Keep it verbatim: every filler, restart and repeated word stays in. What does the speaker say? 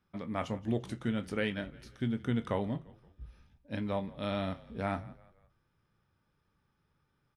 naar zo'n blok te kunnen trainen, te kunnen, kunnen komen. En dan, uh, ja...